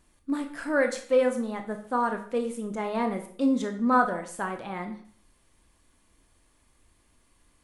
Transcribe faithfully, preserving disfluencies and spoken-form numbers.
My courage fails me at the thought of facing Diana's injured mother, sighed Anne.